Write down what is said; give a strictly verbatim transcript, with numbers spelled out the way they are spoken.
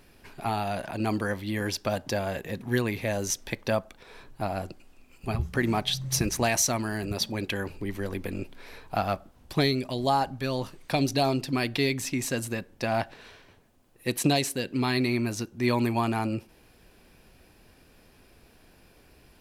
uh, a number of years, but uh, it really has picked up. Uh, well, pretty much since last summer and this winter, we've really been uh, playing a lot. Bill comes down to my gigs. He says that uh, it's nice that my name is the only one on